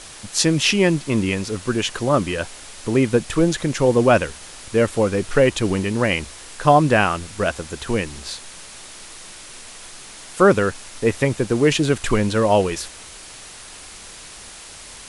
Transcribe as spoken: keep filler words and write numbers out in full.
Tsimshian Indians of British Columbia believe that twins control the weather, therefore they pray to wind and rain, calm down, breath of the twins. Further, they think that the wishes of twins are always